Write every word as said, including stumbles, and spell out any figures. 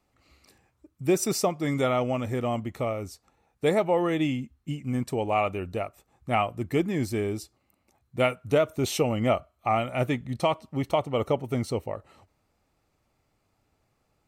This is something that I want to hit on because they have already eaten into a lot of their depth. Now, the good news is that depth is showing up. I, I think you talked. We've talked about a couple things so far.